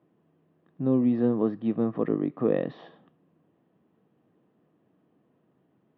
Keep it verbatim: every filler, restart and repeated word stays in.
No reason was given for the request.